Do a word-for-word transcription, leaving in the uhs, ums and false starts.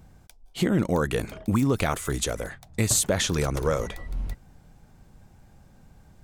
Here in Oregon, we look out for each other, especially on the road.